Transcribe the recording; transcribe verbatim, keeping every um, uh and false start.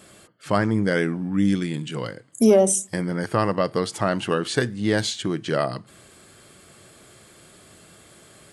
finding that I really enjoy it. Yes. And then I thought about those times where I've said yes to a job